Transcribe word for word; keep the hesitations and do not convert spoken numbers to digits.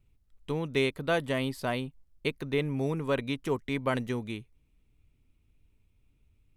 ਤੂੰ ਦੇਖਦਾ ਜਾਈਂ ਸਾਈਂ, ਇਕ ਦਿਨ ਮੂਨ ਵਰਗੀ ਝੋਟੀ ਬਣ ਜੂਗੀ.